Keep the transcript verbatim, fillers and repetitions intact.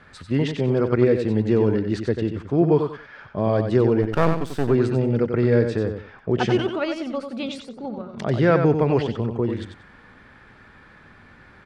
студенческими мероприятиями, делали дискотеки в клубах, делали кампусы, выездные мероприятия. Очень... А ты руководитель был студенческого клуба? Я был помощником руководителя.